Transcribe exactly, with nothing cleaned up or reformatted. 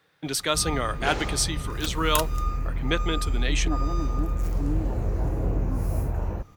In discussing our advocacy for Israel, our commitment to the nation.